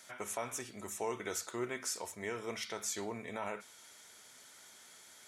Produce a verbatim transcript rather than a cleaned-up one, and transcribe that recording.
befand sich im Gefolge des Königs auf mehreren Stationen innerhalb